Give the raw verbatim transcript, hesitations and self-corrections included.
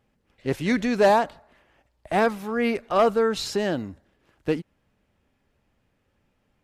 If you do that, every other sin that